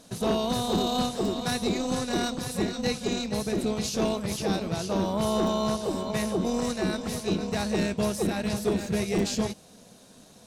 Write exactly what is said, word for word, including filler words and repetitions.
مدیونم زندگیمو به تو شاه کربلا، مهمونم این دهه با سر سفره شما.